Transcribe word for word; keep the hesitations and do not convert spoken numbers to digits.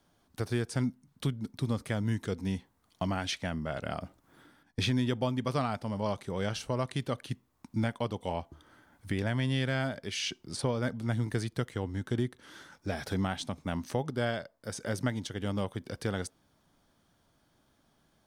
Tehát, hogy egyszerűen tud, tudnod kell működni a másik emberrel. És én így a bandiba találtam valaki olyas valakit, akinek adok a véleményére, és szóval nekünk ez így tök jól működik. Lehet, hogy másnak nem fog, de ez, ez megint csak egy olyan dolog, hogy tényleg ezt